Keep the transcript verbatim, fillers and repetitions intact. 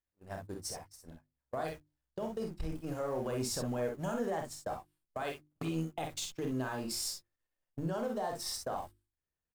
We can have good sex tonight, right? Don't be taking her away somewhere. None of that stuff, right? Being extra nice. None of that stuff.